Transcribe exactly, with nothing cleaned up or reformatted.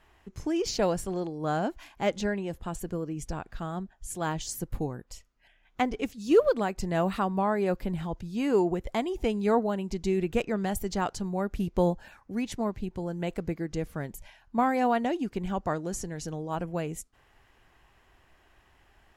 Please show us a little love at journeyofpossibilities.com slash support. And if you would like to know how Mario can help you with anything you're wanting to do to get your message out to more people, reach more people, and make a bigger difference, Mario, I know you can help our listeners in a lot of ways.